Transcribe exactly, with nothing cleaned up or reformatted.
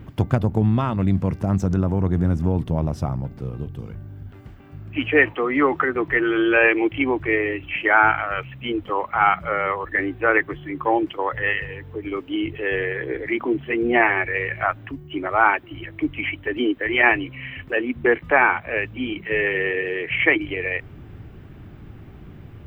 toccato con mano l'importanza del lavoro che viene svolto alla SAMOT, dottore. Sì, certo, io credo che il motivo che ci ha spinto a uh, organizzare questo incontro è quello di eh, riconsegnare a tutti i malati, a tutti i cittadini italiani la libertà eh, di eh, scegliere